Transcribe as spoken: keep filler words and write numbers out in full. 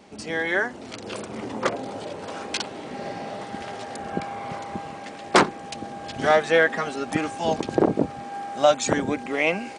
Interior. Drives there, comes with a beautiful luxury wood grain.